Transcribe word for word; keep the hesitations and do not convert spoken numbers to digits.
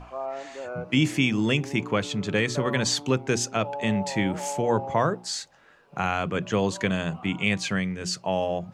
Beefy, lengthy question today, so we're going to split this up into four parts. Uh, but Joel's going to be answering this all